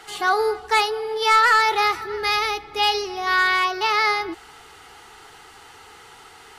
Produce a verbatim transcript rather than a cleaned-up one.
شوقا يا رحمة العالمين.